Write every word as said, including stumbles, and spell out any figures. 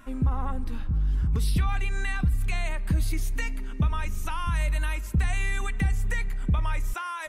But shorty never scared, cause she stick by my side, and I stay with that stick by my side.